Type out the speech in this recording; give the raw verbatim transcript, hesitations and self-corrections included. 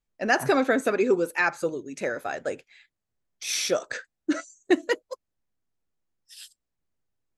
And that's coming from somebody who was absolutely terrified, like shook.